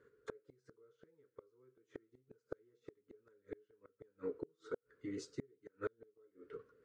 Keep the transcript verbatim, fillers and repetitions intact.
Такие соглашения позволят учредить настоящий региональный режим обмена курса и ввести региональную валюту.